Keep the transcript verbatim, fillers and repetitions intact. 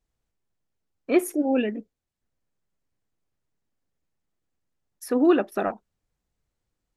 ايه السهولة دي؟ سهولة بصراحة.